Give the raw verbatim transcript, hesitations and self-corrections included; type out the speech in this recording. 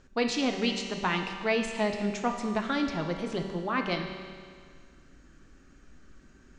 When she had reached the bank, Grace heard him trotting behind her with his little wagon.